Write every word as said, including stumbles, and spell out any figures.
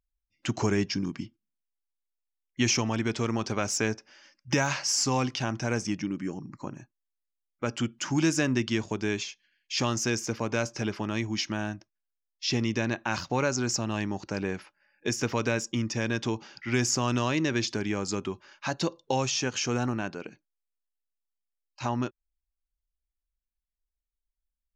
تو کره جنوبی. یه شمالی به طور متوسط ده سال کمتر از یه جنوبی عمر میکنه و تو طول زندگی خودش شانس استفاده از تلفن‌های هوشمند، شنیدن اخبار از رسانه‌های مختلف، استفاده از اینترنت و رسانه‌های نوشتاری آزاد و حتی عاشق شدن رو نداره. تمام